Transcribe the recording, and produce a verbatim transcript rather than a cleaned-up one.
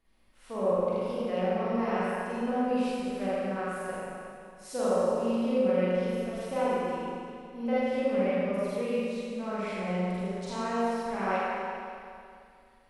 For tequila, among us, did not wish to threaten us, so we humored his partiality. In that humor was rich nourishment to the child's pride.